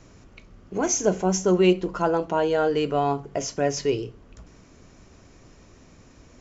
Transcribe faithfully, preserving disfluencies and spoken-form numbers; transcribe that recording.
what's the fastest way to Kallang Paya Lebar Expressway